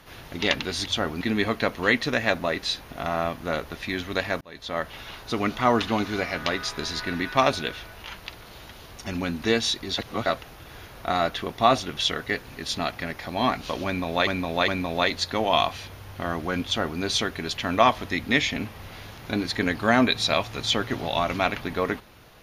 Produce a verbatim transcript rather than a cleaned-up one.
Again, this is sorry, it's going to be hooked up right to the headlights, uh, the, the fuse where the headlights are. So when power is going through the headlights, this is going to be positive. And when this is hooked up uh, to a positive circuit, it's not going to come on. But when the light, when the light, when the lights go off, or when sorry, when this circuit is turned off with the ignition, then it's going to ground itself. That circuit will automatically go to